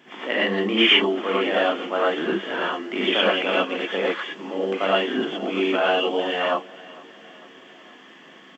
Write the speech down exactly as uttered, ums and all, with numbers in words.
an initial three thousand places. Um, the Australian Government expects more places will be available in our